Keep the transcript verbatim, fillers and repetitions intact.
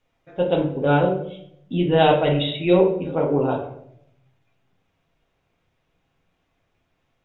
Caràcter temporal i d'aparició irregular.